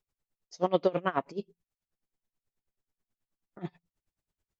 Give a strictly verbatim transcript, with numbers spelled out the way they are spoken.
Sono tornati?